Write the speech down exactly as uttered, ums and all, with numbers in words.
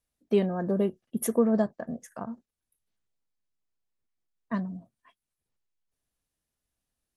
っていうのはどれ、いつ頃だったんですか？あの、